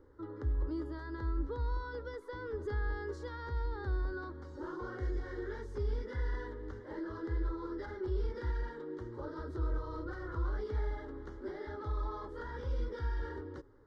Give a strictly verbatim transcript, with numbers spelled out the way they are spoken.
میزنم پل به سمت انشالله بهار دل رسیده الان نو دمیده خدا تو رو برای دل ما آفریده